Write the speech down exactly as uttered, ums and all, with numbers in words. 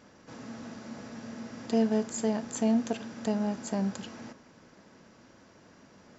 твц центр тв центр